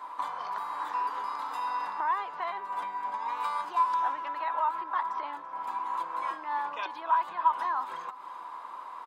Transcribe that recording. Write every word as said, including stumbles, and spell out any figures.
Alright, Finn? Yeah. Are we going to get walking back soon? No. Did you like your hot milk?